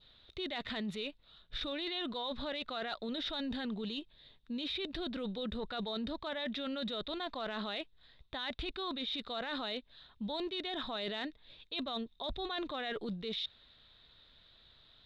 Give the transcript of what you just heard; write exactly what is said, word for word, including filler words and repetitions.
দেখান যে শরীরের গহ্বরে করা অনুসন্ধানগুলি নিষিদ্ধ দ্রব্য ঢোকা বন্ধ করার জন্য যত না করা হয় তার থেকেও বেশি করা হয় বন্দীদের হয়রান এবং অপমান করার উদ্দেশ্যে।